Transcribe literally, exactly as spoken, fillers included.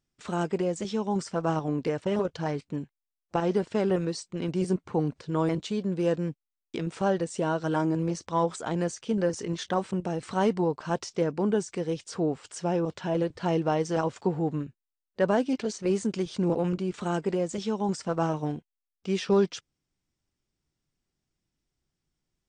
Frage der Sicherungsverwahrung der Verurteilten. Beide Fälle müssten in diesem Punkt neu entschieden werden. Im Fall des jahrelangen Missbrauchs eines Kindes in Staufen bei Freiburg hat der Bundesgerichtshof zwei Urteile teilweise aufgehoben. Dabei geht es wesentlich nur um die Frage der Sicherungsverwahrung. Die Schuld